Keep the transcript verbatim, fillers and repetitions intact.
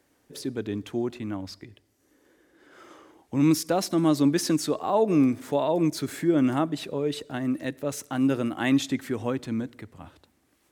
über den Tod hinausgeht. Und um uns das nochmal so ein bisschen zu Augen, vor Augen zu führen, habe ich euch einen etwas anderen Einstieg für heute mitgebracht.